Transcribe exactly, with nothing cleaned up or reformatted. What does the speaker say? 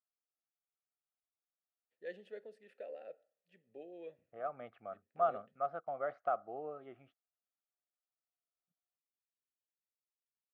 E a gente vai conseguir ficar lá de boa. Realmente, mano. Mano, nossa conversa tá boa e a gente